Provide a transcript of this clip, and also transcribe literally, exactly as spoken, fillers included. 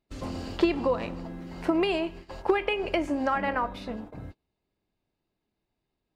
Keep going. For me, quitting is not an option.